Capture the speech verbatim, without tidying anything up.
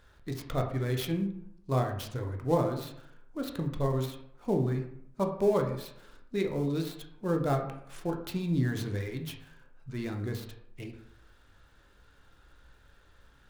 Its population, large though it was, was composed wholly of boys. The oldest were about fourteen years of age, the youngest eight.